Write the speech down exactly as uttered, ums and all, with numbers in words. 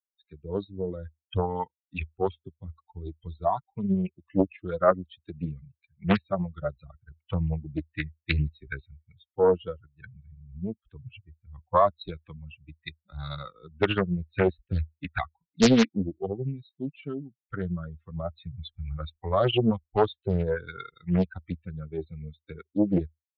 dozvole, to je postupak koji po zakonu uključuje različite dionike, ne samo grad Zagreb. To mogu biti dionici vezani uz požar, gdje imamo M U P, to može biti evakuacija, to može biti uh, državne ceste i tako. I u ovom slučaju, prema informacijama s kojima raspolažemo, postoje neka pitanja vezano uz te uvjete